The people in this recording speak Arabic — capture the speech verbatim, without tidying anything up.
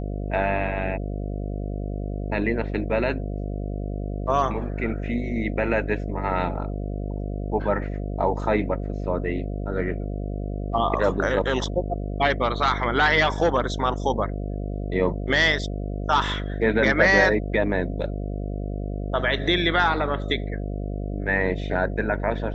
آه خلينا في البلد. اه. ممكن في بلد اسمها خبر او خيبر في السعوديه، حاجه كده. اه كده بالظبط. الخبر خيبر صح، لا هي خبر، اسمها الخبر. يب ماشي صح. كده جماد. الجماد بقى. طب عدل لي بقى على ما افتكر. ماشي هعدل لك عشر